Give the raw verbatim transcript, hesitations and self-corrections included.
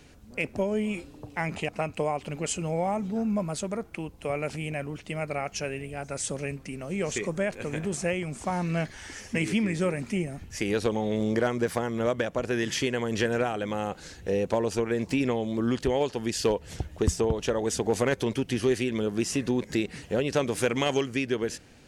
E poi anche tanto altro in questo nuovo album, ma soprattutto alla fine l'ultima traccia dedicata a Sorrentino. Io ho sì. scoperto che tu sei un fan sì, dei film sì, di Sorrentino. Sì, io sono un grande fan, vabbè, a parte del cinema in generale, ma eh, Paolo Sorrentino, l'ultima volta ho visto questo, c'era questo cofanetto con tutti i suoi film, li ho visti tutti e ogni tanto fermavo il video per